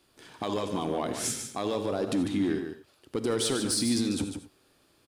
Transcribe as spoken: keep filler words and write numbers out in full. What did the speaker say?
I love my wife. I love what I do here. But there are certain seasons